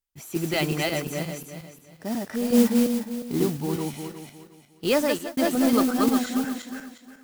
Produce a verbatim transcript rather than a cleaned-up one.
Всегда не нравится, как и любовь. Я заеду в лоб,